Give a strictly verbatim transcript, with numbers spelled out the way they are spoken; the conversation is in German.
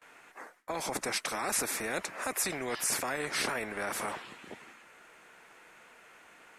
Auch auf der Straße fährt, hat sie nur zwei Scheinwerfer.